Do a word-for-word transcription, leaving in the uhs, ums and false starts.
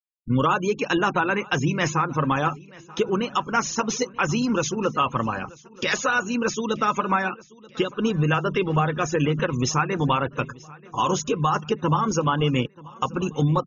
मुराद ये कि अल्लाह ताला ने अजीम एहसान फरमाया कि उन्हें अपना सबसे अजीम रसूल अता फरमाया। कैसा अजीम रसूल अता फरमाया कि अपनी विलादत मुबारका से लेकर विसाले मुबारक तक और उसके बाद के तमाम जमाने में अपनी उम्मत